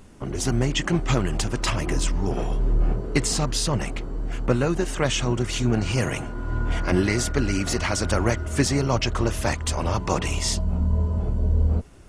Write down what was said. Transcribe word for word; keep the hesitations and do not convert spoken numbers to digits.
Sound is a major component of a tiger's roar. It's subsonic, below the threshold of human hearing, and Liz believes it has a direct physiological effect on our bodies.